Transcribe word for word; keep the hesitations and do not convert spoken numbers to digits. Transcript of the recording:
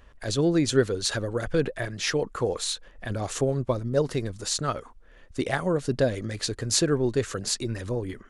As all these rivers have a rapid and short course and are formed by the melting of the snow, the hour of the day makes a considerable difference in their volume.